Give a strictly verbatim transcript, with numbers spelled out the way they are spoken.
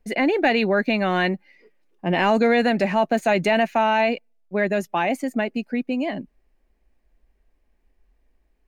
Is anybody working on an algorithm to help us identify where those biases might be creeping in?